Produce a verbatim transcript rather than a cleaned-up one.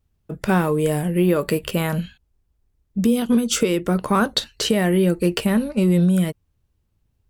par wiye aryo keken. Byek me cwer pa kot tye aryo keken i wi meja.